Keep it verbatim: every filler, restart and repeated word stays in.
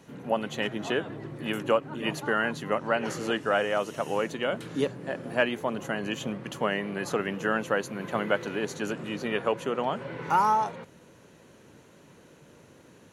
won the championship. You've got the experience. You've got ran the Suzuka eighty hours a couple of weeks ago. Yep. How do you find the transition between the sort of endurance race and then coming back to this? Does it, do you think it helps you at all? Uh,